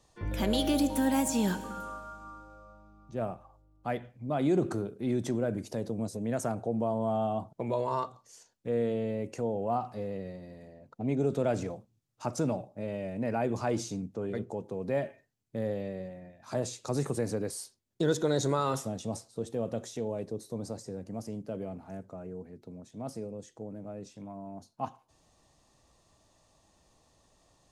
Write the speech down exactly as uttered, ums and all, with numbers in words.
神ぐるとラジオ。じゃあ、はい。まあ、ゆるく YouTube ライブ行きたいと思います。皆さん、こんばんは。こんばんは。えー、今日は、えー、神ぐるとラジオ初の、えーね、ライブ配信ということで、はい、えー、林和彦先生です。よろしくお願いします。お願いします。そして私、お相手を務めさせていただきます。インタビュアーの早川洋平と申します。よろしくお願いします。あ、